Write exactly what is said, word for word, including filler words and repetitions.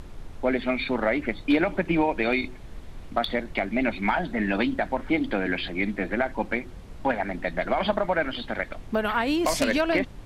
cuáles son sus raíces. Y el objetivo de hoy va a ser que al menos más del noventa por ciento de los oyentes de la COPE puedan entender. Vamos a proponernos este reto. Bueno, ahí si yo lo